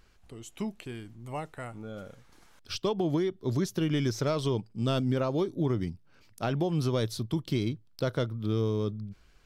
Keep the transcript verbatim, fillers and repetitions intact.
То есть два кей, два ка. Да. Чтобы вы выстрелили сразу на мировой уровень, альбом называется два кей, так как